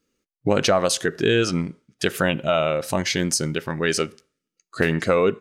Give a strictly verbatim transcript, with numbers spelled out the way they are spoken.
what JavaScript is and different uh, functions and different ways of creating code.